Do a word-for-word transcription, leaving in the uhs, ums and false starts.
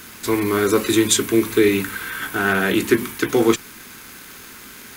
Są za tydzień trzy punkty i, i typ, typowo